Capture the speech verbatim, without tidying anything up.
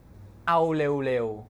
เอาเร็วๆ